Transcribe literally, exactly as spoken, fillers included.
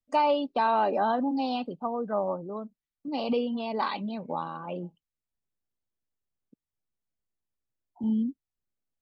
Cái trời ơi, muốn nghe thì thôi rồi luôn, muốn nghe đi nghe lại nghe hoài. Ừ.